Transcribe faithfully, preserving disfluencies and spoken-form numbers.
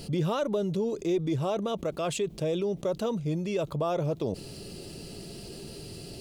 બિહારબંધુ એ બિહારમાં પ્રકાશિત થયેલું પ્રથમ હિન્દી અખબાર હતું.